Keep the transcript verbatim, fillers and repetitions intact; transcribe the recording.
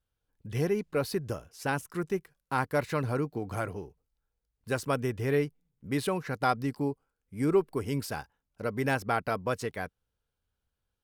धेरै प्रसिद्ध सांस्कृतिक आकर्षणहरूको घर हो, जसमध्ये धेरै बिसौँ शताब्दीको युरोपको हिंसा र विनाशबाट बचेका।